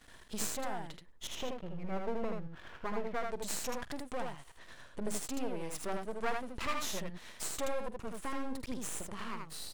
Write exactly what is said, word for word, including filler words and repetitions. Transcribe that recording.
He stirred, shaking in every limb, while he felt the destructive breath, the mysterious breath, the breath of passion, stir the profound peace of the house.